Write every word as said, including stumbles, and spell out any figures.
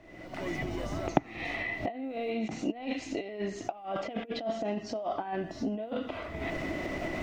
Anyways, next is our temperature sensor and nope.